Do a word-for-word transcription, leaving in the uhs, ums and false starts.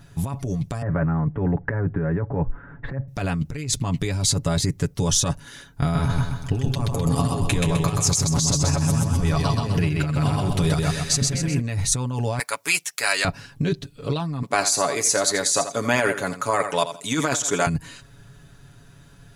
Vapun päivänä on tullut käytyä joko Seppälän Prisman pihassa tai sitten tuossa äh, Lutakon aukiolla katsastamassa vähän vanhoja Amerikan autoja. Se perinne, se on ollut aika pitkään ja nyt langan päässä on itse asiassa American Car Club Jyväskylän